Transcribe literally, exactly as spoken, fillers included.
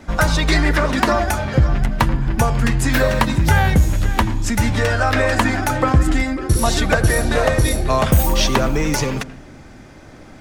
And she give me from the top. My pretty lady. See the girl amazing. Brown skin, my sugar cane lady. Oh, she amazing.